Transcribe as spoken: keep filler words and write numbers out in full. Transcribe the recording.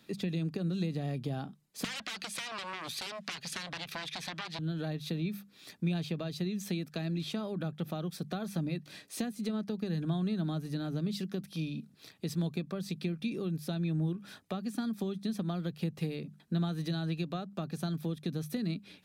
Stadium के अंदर ले जाया गया। सदर पाकिस्तान ममनून हुसैन, पाकिस्तान बड़ी फौज के सरबराह जनरल राहिल शरीफ, मियां शहबाज शरीफ, सैयद कायम अली शाह और डॉक्टर फारूक सत्तार समेत सियासी जमातों के रहनुमाओं ने नमाज जनाजा में शिरकत की। इस मौके पर सिक्योरिटी और इंतजामी उमूर पाकिस्तान फौज ने संभाल रखे थे। नमाज जनाजे के बाद पाकिस्तान फौज के दस्ते ने